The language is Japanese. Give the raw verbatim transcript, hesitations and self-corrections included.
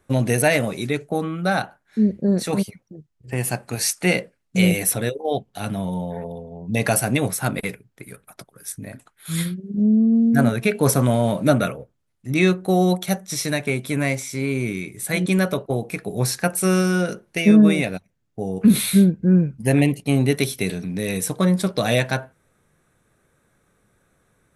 そのデザインを入れ込んだうんうんうん商品うんを制作して、うんえーそれを、あのーメーカーさんに納めるっていうようなところですね。うなのでー結構その、なんだろう、流行をキャッチしなきゃいけないし、最近だとこう結構推し活っていう分ん野がこうんうんうん。う全面的に出てきてるんで、そこにちょっとあやかっ